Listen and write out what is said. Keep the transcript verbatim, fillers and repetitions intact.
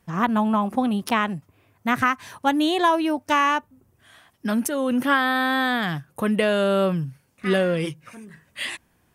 น้องๆพวกนี้กันนะคะวันนี้เราอยู่กับน้องจูนค่ะคนเดิมเลย